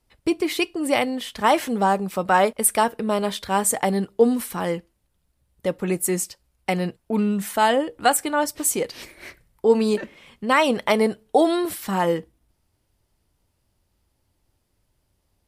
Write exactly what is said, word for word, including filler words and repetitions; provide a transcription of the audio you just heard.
Bitte schicken Sie einen Streifenwagen vorbei, es gab in meiner Straße einen Unfall. Der Polizist: Einen Unfall? Was genau ist passiert? Omi: Nein, einen Unfall.